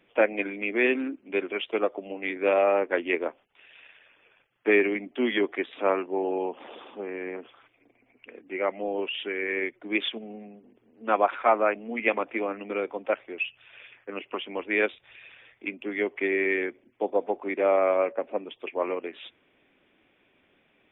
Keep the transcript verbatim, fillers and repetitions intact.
está en el nivel del resto de la comunidad gallega. Pero intuyo que salvo, eh, digamos, eh, que hubiese un, una bajada muy llamativa en el número de contagios en los próximos días, intuyo que poco a poco irá alcanzando estos valores.